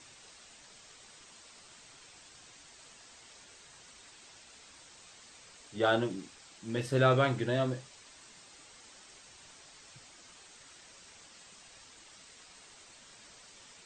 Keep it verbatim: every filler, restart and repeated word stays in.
Yani mesela ben Güney Amerika...